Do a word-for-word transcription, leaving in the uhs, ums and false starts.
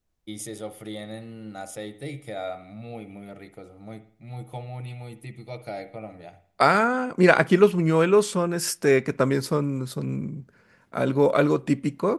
y se sofríen en aceite y queda muy, muy rico. Es muy, muy común y muy típico acá de Colombia. Ah, mira, aquí los buñuelos son este, que también son, son algo, algo típico.